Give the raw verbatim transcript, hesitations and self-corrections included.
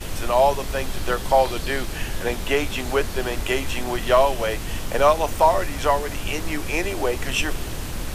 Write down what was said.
and all the things that they're called to do, and engaging with them, engaging with Yahweh. And all authority is already in you anyway, because you're